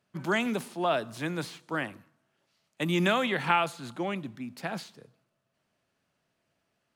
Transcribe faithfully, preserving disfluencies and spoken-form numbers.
bring the floods in the spring, and you know your house is going to be tested,